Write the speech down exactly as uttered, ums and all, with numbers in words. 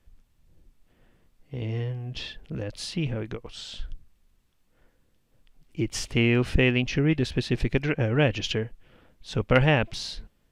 And let's see how it goes. It's still failing to read a specific uh, register, so perhaps